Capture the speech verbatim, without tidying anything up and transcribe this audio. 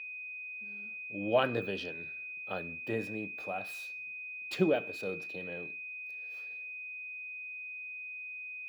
WandaVision on Disney Plus. Two episodes came out.